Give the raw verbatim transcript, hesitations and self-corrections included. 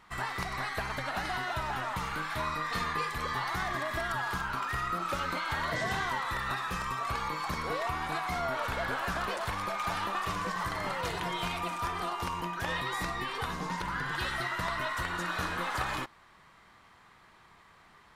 자, 간다. 아, 좋다. 좋다.